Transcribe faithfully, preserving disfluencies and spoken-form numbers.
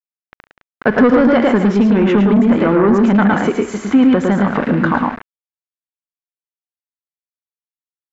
A total debt servicing ratio means that your loans cannot exceed sixty percent of your income.